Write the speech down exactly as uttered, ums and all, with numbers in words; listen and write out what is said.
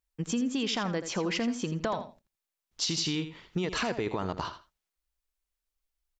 经济上的求生行动。七七，你也太悲观了吧。